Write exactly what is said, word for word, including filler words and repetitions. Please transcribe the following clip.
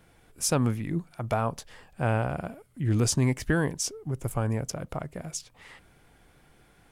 some of you about uh, your listening experience with the Find the Outside podcast.